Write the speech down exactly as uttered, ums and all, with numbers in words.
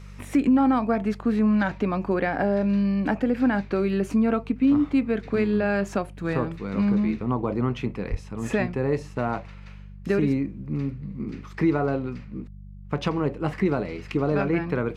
Sì, no, no, guardi, scusi un attimo ancora. Um, ha telefonato il signor Occhipinti ah. per quel software. Software, ho mm-hmm. capito. No, guardi, non ci interessa, non sì. ci interessa. Devo sì, ris- scriva la, facciamo una, la scriva lei, scriva lei Va la lettera bene. perché